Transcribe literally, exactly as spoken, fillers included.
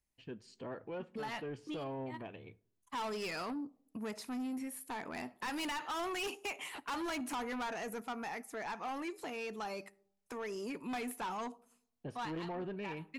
should start with? Because there's so many. Tell you which one you need to start with. I mean, I've only, I'm like talking about it as if I'm an expert. I've only played like three myself. That's three more than me.